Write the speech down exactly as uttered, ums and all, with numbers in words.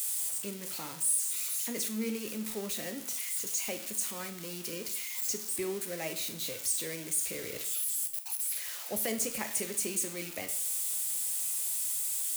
in the class. And it's really important to take the time needed to build relationships during this period. Authentic activities are really beneficial.